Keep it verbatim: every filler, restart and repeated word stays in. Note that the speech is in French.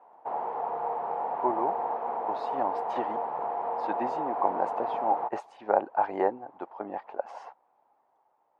Polo, aussi en Styrie, se désigne comme la station estivale aérienne de première classe.